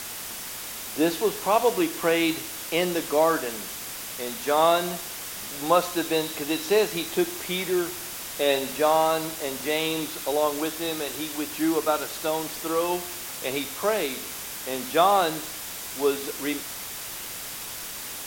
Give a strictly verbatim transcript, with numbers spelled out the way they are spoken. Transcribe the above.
This was probably prayed in the garden. And John must have been, because it says he took Peter and John and James along with him, and he withdrew about a stone's throw, and he prayed. And John was re-